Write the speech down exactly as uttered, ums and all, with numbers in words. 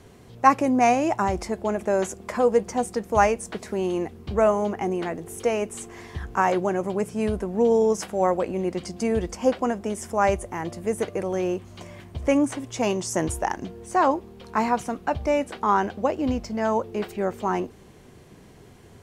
Back in May, I took one of those COVID-tested flights between Rome and the United States. I went over with you the rules for what you needed to do to take one of these flights and to visit Italy. Things have changed since then. So I have some updates on what you need to know if you're flying